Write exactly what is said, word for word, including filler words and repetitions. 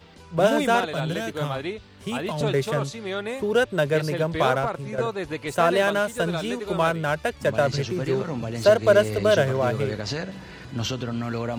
ब हज़ार पंद्रह खां ही फाउंडेशन सूरत नगर निगम पारां थींदड़ सालियाना संजीव कुमार नाटक चटाभेटी जो सरपरस्त बि रहियो आहे।